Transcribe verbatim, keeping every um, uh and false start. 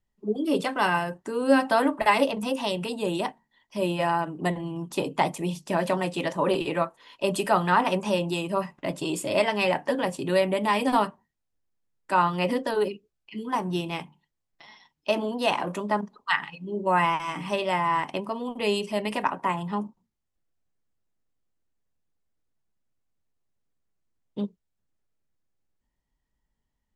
Uống thì chắc là cứ tới lúc đấy em thấy thèm cái gì á thì ờ, mình chị tại chị chờ trong này chị là thổ địa rồi, em chỉ cần nói là em thèm gì thôi là chị sẽ là ngay lập tức là chị đưa em đến đấy thôi. Còn ngày thứ tư em, em muốn làm gì nè? Em muốn dạo trung tâm thương mại mua quà hay là em có muốn đi thêm mấy cái bảo tàng không? Ừ.